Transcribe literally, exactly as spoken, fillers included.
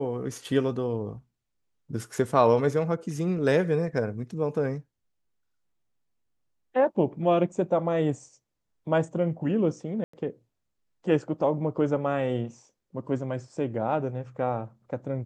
o estilo do, dos que você falou, mas é um rockzinho leve, né, cara? Muito bom também. É, pô, uma hora que você tá mais, mais tranquilo, assim, né? Quer, quer escutar alguma coisa mais, uma coisa mais sossegada, né? Ficar, ficar tranquilo.